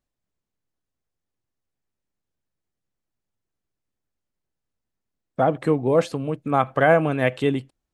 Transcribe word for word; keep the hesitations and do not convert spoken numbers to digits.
Sabe o que eu gosto muito na praia, mano? É aquele